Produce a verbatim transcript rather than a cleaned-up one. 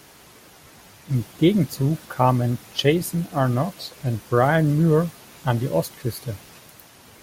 Im Gegenzug kamen Jason Arnott und Brian Muir an die Ostküste.